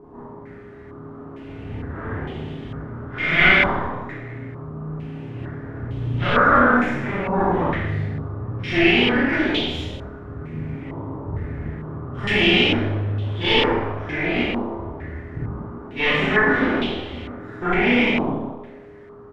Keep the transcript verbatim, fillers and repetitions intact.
Three, three, yes, three, three.